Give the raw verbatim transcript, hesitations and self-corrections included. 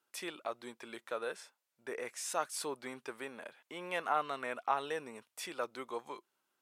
till att du inte lyckades, det är exakt så du inte vinner. Ingen annan är anledningen till att du gav upp.